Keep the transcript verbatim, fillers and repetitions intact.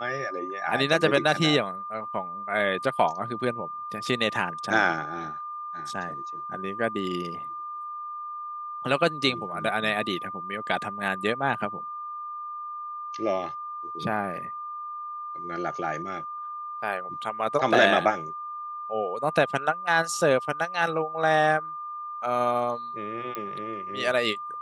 ไหมอะไรเงี้ยอันนี้น่าจะเป็นหน้าที่ของของไอ้เจ้าของก็คือเพื่อนผมชื่อเนธานใช่อ่าอ่าใช่อันนี้ก็ดีแล้วก็จริงๆผมในอดีตผมมีโอกาสทำงานเยอะมากครับผมรอใช่ทำงานหลากหลายมากใช่ผมทำมาตั้งแต่ทำอะไรมาบ้างโอ้ตั้งแต่พนักงานเสิร์ฟพนักงานโรงแรมเอ่อมีอะไรอีก